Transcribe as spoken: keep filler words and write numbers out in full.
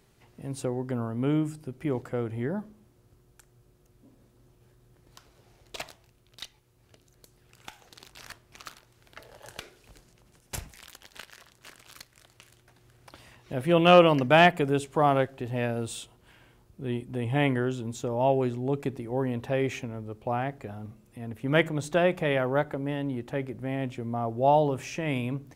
And so we're going to remove the peel coat here. Now, if you'll note on the back of this product, it has the, the hangers, and so always look at the orientation of the plaque. Um, and if you make a mistake, hey, I recommend you take advantage of my wall of shame.